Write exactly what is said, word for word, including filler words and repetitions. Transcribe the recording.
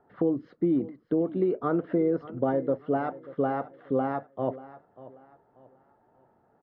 full speed, totally unfazed by the flap, flap, flap of